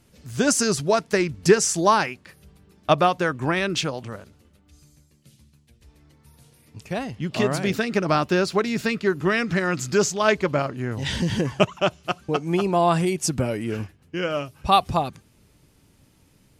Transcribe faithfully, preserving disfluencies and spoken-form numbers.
this is what they dislike about their grandchildren. Okay. You kids right. be thinking about this. What do you think your grandparents dislike about you? What Meemaw hates about you. Yeah. Pop Pop